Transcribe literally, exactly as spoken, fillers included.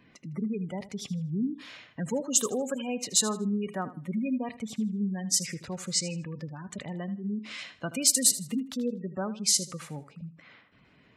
drieëndertig miljoen. En volgens de overheid zouden meer dan drieëndertig miljoen mensen getroffen zijn door de waterellende nu. Dat is dus drie keer de Belgische bevolking.